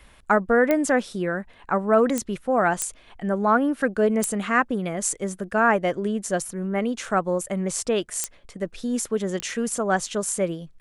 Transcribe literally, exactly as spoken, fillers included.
Our burdens are here, our road is before us, and the longing for goodness and happiness is the guide that leads us through many troubles and mistakes to the peace which is a true celestial city.